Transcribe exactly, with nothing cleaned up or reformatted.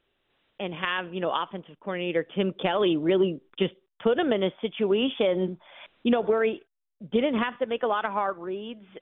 and have, you know, offensive coordinator Tim Kelly really just put him in a situation, you know, where he didn't have to make a lot of hard reads.